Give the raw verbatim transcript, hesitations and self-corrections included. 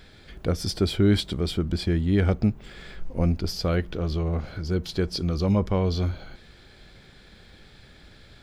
Das ist das Höchste, was wir bisher je hatten. Und es zeigt also selbst jetzt in der Sommerpause,